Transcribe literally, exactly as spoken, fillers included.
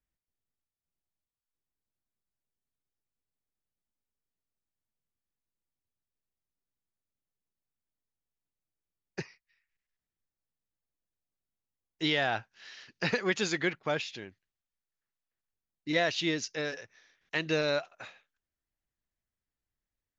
Yeah, which is a good question. Yeah, she is. Uh, and uh,